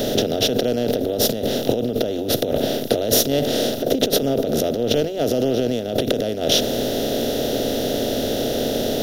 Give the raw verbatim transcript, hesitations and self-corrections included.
našetrené, tak vlastne hodnota ich úspor klesne. A tí, čo sú naopak zadlžení, a zadlžený je napríklad aj náš